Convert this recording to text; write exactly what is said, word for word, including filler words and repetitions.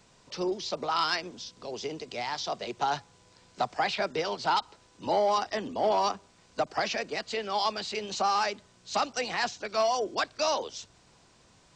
Two sublimes goes into gas or vapor. The pressure builds up more and more. The pressure gets enormous inside. Something has to go. What goes?